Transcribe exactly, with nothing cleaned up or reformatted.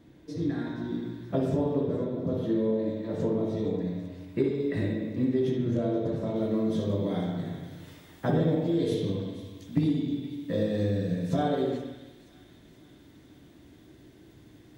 destinati al fondo per occupazione e la formazione e eh, invece di usarlo per fare la non salvaguardia. Abbiamo chiesto di eh, fare